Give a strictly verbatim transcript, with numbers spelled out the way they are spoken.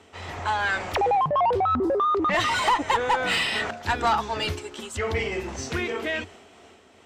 Um, I brought homemade cookies.